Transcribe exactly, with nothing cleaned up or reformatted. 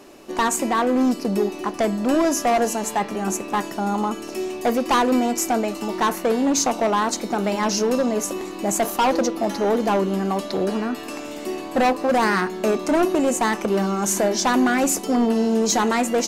Evitar se dar líquido até duas horas antes da criança ir para a cama. Evitar alimentos também como cafeína e chocolate, que também ajudam nesse, nessa falta de controle da urina noturna. Procurar é, tranquilizar a criança, jamais punir, jamais deixar